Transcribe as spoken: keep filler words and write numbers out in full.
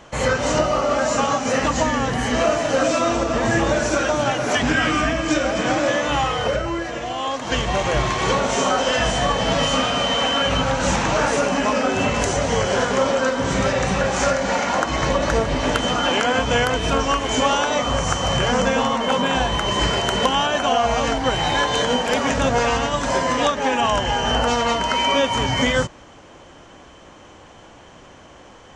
Look at all of them. This is beer.